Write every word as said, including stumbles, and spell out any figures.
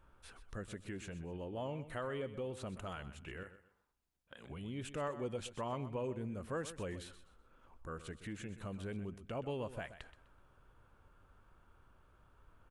Persecution will alone carry a bill sometimes, dear. And when you start with a strong vote in the first place, persecution comes in with double effect.